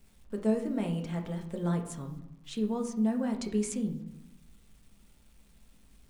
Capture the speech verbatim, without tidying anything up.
But though the maid had left the lights on, she was nowhere to be seen.